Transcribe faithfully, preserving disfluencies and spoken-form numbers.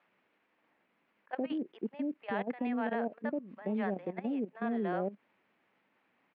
कभी कभी इतने इतने प्यार प्यार करने करने वाला वाला मतलब मतलब बन बन जाते हैं जाते हैं ना, ना ये इतना इतना लव। लव